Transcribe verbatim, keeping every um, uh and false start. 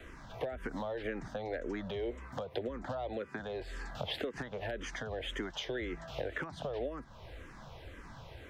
profit margin thing that we do, but the one problem with it is I'm still taking hedge trimmers to a tree, and the customer wants